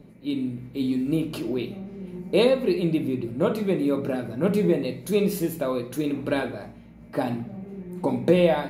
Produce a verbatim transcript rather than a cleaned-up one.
in a unique way. Every individual, not even your brother, not even a twin sister or a twin brother, can compare